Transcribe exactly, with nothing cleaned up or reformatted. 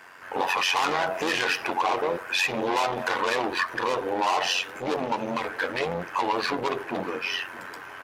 La façana és estucada simulant carreus regulars i amb emmarcament a les obertures.